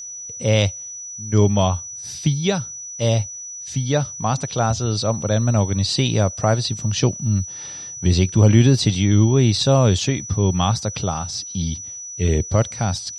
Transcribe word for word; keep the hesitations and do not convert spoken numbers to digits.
af nummer fire af fire masterclasses om, hvordan man organiserer privacy-funktionen. Hvis ikke du har lyttet til de øvrige, så søg på masterclass i øh, podcast